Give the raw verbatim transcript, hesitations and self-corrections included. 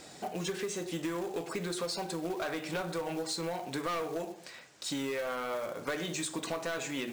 où je fais cette vidéo au prix de soixante euros avec une offre de remboursement de vingt euros qui est euh, valide jusqu'au trente et un juillet.